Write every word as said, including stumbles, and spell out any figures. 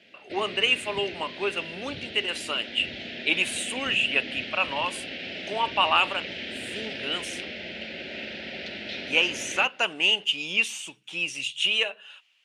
O Andrei falou uma coisa muito interessante. Ele surge aqui para nós com a palavra vingança. E é exatamente isso que existia